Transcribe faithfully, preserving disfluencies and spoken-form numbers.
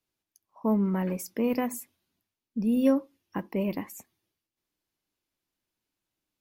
Hom' malesperas, Dio aperas.